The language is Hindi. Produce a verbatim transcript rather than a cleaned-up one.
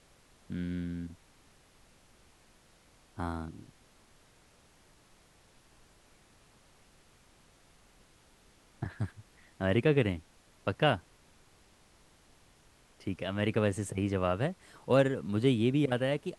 हम्म। हाँ। अमेरिका करें? पक्का? ठीक है, अमेरिका वैसे सही जवाब है। और मुझे ये भी याद आया कि